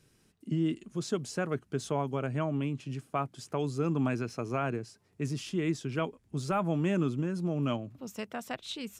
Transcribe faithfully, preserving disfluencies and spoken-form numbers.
E você observa que o pessoal agora realmente, de fato, está usando mais essas áreas? Existia isso? Já usavam menos mesmo ou não? Você está certíssimo.